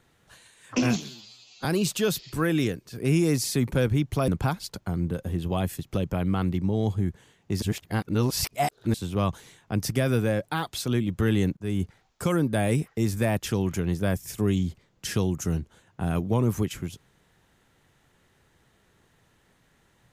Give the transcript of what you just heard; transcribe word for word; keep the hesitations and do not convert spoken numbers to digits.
Uh, and he's just brilliant. He is superb. He played in the past, and uh, his wife is played by Mandy Moore, who is as well. And together they're absolutely brilliant. The current day is their children, is their three children, uh, one of which was